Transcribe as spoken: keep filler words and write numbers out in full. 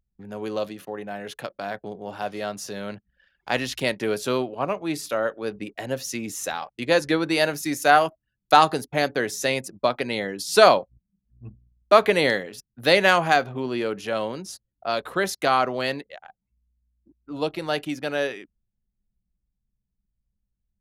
Even though we love you, 49ers cutback, we'll, we'll have you on soon. I just can't do it. So why don't we start with the N F C South? You guys good with the N F C South? Falcons, Panthers, Saints, Buccaneers. So Buccaneers, they now have Julio Jones. Uh, Chris Godwin looking like he's going to